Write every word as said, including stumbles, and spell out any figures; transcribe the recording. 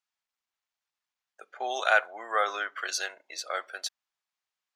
The pool at Wooroloo Prison is open to